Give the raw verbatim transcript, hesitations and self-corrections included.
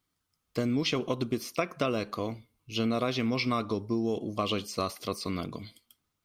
"Ten musiał odbiec tak daleko, że na razie można go było uważać za straconego."